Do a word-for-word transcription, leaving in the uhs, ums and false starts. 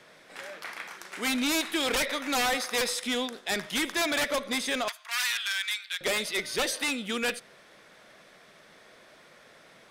We need to recognize their skill and give them recognition of prior learning against existing units